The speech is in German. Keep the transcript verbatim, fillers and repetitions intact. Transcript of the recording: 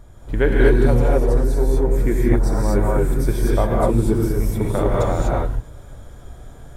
Die Welttatsache ist so viel, maximal fünfzig Gramm zugesetzten Zucker am Tag.